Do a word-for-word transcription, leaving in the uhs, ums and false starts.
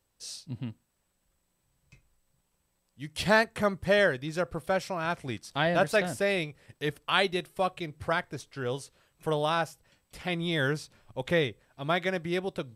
Mm-hmm. You can't compare. These are professional athletes. I That's understand. Like saying if I did fucking practice drills for the last ten years, okay, am I going to be able to